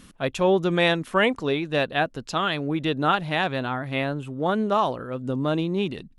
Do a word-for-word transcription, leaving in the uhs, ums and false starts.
I told the man frankly that at the time we did not have in our hands one dollar of the money needed.